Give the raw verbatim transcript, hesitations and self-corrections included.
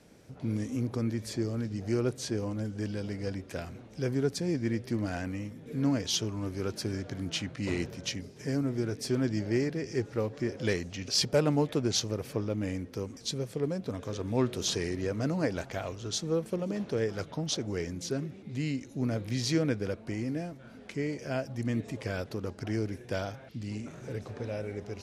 in condizioni di violazione della legalità. La violazione dei diritti umani non è solo una violazione dei principi etici, è una violazione di vere e proprie leggi. Si parla molto del sovraffollamento. Il sovraffollamento è una cosa molto seria, ma non è la causa. Il sovraffollamento è la conseguenza di una visione della pena che ha dimenticato la priorità di recuperare le persone.